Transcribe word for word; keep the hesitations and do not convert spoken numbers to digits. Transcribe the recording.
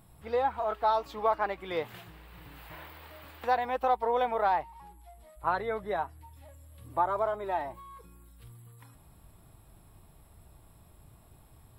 के लिए और कल सुबह खाने के लिए। इधर में थोड़ा प्रॉब्लम हो रहा है, भारी हो गया, बड़ा बड़ा मिला है।